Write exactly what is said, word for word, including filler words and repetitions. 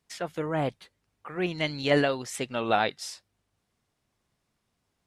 of the red, green and yellow signal lights.